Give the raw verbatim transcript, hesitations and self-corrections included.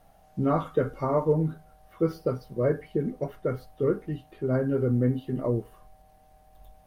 Nach der Paarung frisst das Weibchen oft das deutlich kleinere Männchen auf.